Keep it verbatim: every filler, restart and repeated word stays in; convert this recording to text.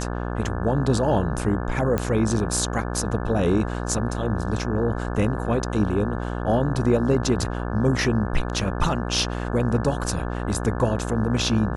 it. It wanders on through paraphrases of scraps of the play, sometimes literal, then quite alien, on to the alleged motion picture Punch, when the Doctor is the god from the machine.